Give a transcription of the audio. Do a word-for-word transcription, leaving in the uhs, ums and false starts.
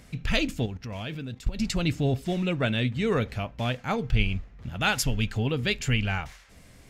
He paid for drive in the twenty twenty-four Formula Renault Euro Cup by Alpine. Now that's what we call a victory lap.